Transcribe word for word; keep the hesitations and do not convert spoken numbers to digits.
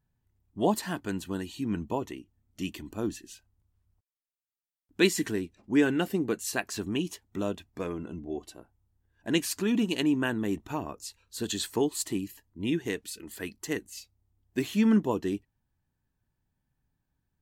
What happens when a human body decomposes? Basically, we are nothing but sacks of meat, blood, bone, and water. And excluding any man-made parts, such as false teeth, new hips, and fake tits, the human body